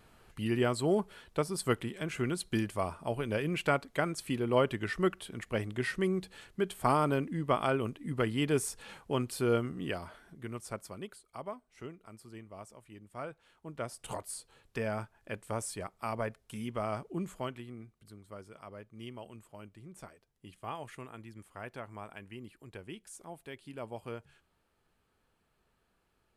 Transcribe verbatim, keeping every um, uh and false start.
Biel ja so, dass es wirklich ein schönes Bild war. Auch in der Innenstadt ganz viele Leute geschmückt, entsprechend geschminkt, mit Fahnen überall und über jedes. Und ähm, ja, genutzt hat zwar nichts, aber schön anzusehen war es auf jeden Fall. Und das trotz der etwas ja arbeitgeberunfreundlichen bzw. arbeitnehmerunfreundlichen Zeit. Ich war auch schon an diesem Freitag mal ein wenig unterwegs auf der Kieler Woche.